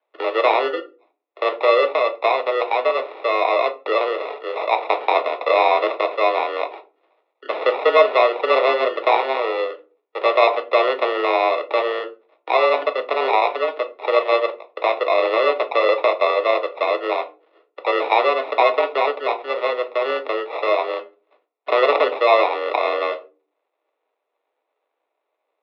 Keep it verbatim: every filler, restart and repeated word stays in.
المدير عندي كانت كويسة وبتاع كل حاجة، بس أوقات يعني مش أحسن حاجة بتبقى رخمة شوية مع الناس. بس السوبر بعد كده الراجل بتاعنا وكذا واحد تاني كان كان أول واحدة كنت أنا مع واحدة كانت السوبر بتاعت الأولانية كانت كويسة وطيبة وبتساعدنا كل حاجة، بس بعد كده اتنقلت مع السوبر التاني كانت يعني كان رخم شوية يعني الأولانية.